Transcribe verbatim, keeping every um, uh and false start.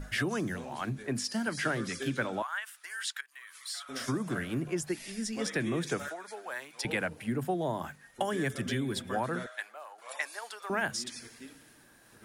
enjoying your lawn instead of trying to keep it alive, there's good news. TruGreen is the easiest and most affordable way to get a beautiful lawn. All you have to do is water and mow, and they'll do the rest.